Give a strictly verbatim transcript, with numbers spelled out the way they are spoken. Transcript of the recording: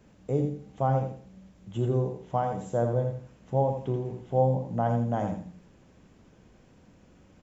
eight five zero five seven four two four nine nine